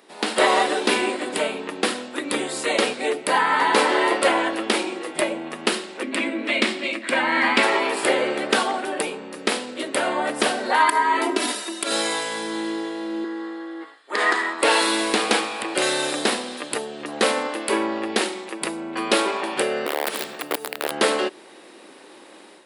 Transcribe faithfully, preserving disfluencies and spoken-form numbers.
That'll be the day when you say goodbye. That'll be the day when you make me cry. You say you're gonna leave, you know it's a lie.